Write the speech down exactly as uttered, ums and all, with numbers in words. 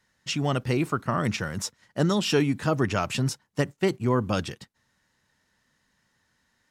you want to pay for car insurance, and they'll show you coverage options that fit your budget.